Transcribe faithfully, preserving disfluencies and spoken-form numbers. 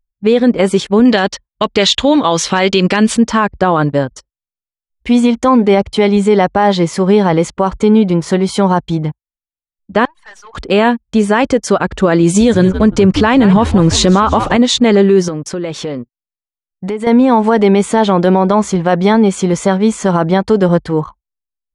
während er sich wundert, ob der Stromausfall den ganzen Tag dauern wird. Puis il tente d'actualiser la page et sourire à l'espoir ténu d'une solution rapide. Dann versucht er, die Seite zu aktualisieren und dem kleinen Hoffnungsschimmer auf eine schnelle Lösung zu lächeln. Des amis envoient des messages en demandant s'il va bien et si le service sera bientôt de retour.